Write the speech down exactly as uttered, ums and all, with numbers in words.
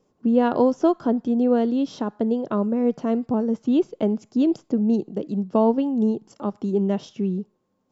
we are also continually sharpening our maritime policies and schemes to meet the evolving needs of the industry